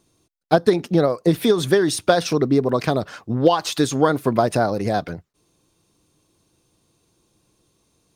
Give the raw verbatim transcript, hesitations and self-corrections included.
I think, you know, it feels very special to be able to kind of watch this run for Vitality happen.